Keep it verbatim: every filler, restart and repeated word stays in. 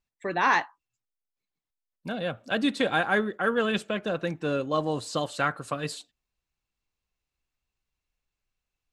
for that. No, yeah, I do too. I, I, I really respect that. I think the level of self-sacrifice